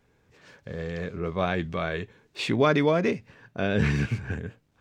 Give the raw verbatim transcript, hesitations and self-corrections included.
uh, revived by Shiwadi Wadi. Uh,